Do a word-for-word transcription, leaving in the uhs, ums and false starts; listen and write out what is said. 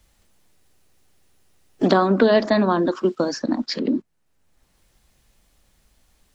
Down to earth and wonderful person, actually.